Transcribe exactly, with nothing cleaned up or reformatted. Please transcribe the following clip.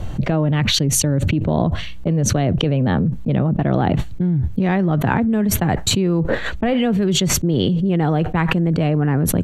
go and actually serve people in this way of giving them, you know, a better life. Mm. Yeah, I love that. I've noticed that too, but I didn't know if it was just me, you know, like back in the day when I was like